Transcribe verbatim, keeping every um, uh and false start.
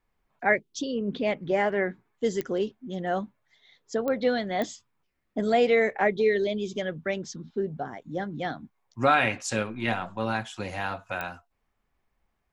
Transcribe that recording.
our team can't gather physically, you know, so we're doing this. And later, our dear Lindy's going to bring some food by. Yum, yum. Right. So, yeah, we'll actually have uh,